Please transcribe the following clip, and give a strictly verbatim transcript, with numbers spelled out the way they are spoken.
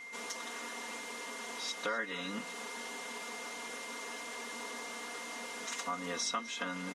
starting on the assumption